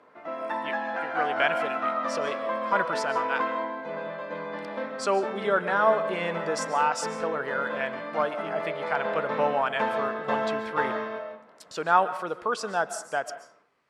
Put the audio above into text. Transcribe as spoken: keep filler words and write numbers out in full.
it, it really benefited me. So one hundred percent on that. So we are now in this last pillar here, and well, I think you kind of put a bow on it for one, two, three. So now for the person that's that's